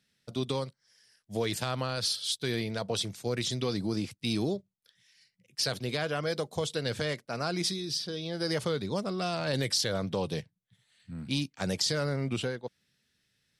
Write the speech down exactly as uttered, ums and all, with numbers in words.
τούτον βοηθά μας στην αποσυμφόρηση του οδικού δικτύου. Ξαφνικά με το cost and effect ανάλυσης γίνεται διαφορετικό, αλλά δεν έξεραν τότε. Mm. Ή αν έξεραν τους